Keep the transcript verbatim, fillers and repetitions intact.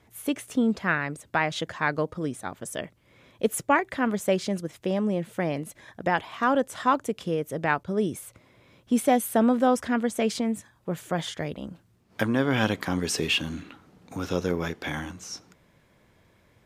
sixteen times by a Chicago police officer. It sparked conversations with family and friends about how to talk to kids about police. He says some of those conversations were frustrating. I've never had a conversation with other white parents.